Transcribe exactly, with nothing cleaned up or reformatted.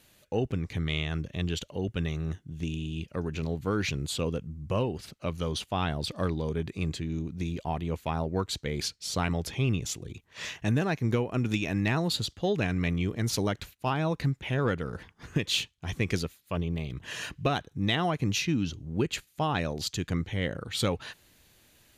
open command and just opening the original version so that both of those files are loaded into the audio file workspace simultaneously. And then I can go under the analysis pull-down menu and select File Comparator, which I think is a funny name. But now I can choose which files to compare. So